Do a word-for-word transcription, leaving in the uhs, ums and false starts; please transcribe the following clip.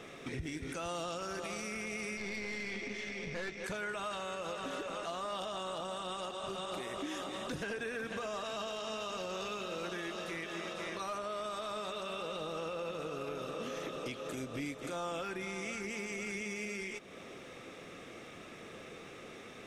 भिखारी है खड़ा आपके दरबार के पास, एक भिखारी